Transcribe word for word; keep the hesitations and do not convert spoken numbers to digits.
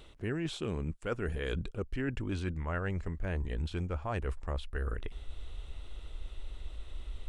Very soon, Featherhead appeared to his admiring companions in the height of prosperity.